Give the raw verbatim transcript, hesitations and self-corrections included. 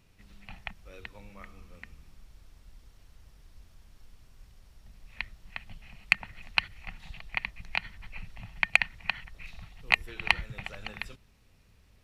Balkon machen können. So fehlt es eine seine Zimmer.